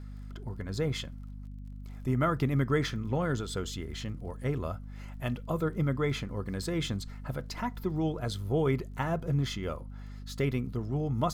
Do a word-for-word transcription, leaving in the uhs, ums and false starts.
organization. The American Immigration Lawyers Association, or A L A, and other immigration organizations have attacked the rule as void ab initio, stating the rule must